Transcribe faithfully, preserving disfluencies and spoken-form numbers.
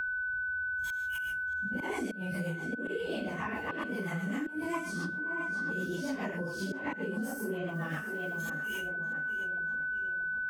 Daji da ke jihar Bauchi, arewa maso yamma.